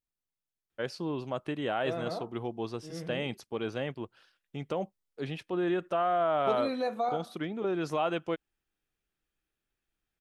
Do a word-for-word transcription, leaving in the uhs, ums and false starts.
diversos materiais, né, Aham. sobre robôs Uhum. assistentes, por exemplo. Então, a gente poderia estar Poderia levar. construindo eles lá depois